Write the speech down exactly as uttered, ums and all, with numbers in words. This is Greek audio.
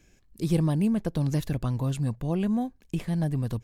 Οι Γερμανοί μετά τον Δεύτερο Παγκόσμιο Πόλεμο είχαν να αντιμετωπίσουν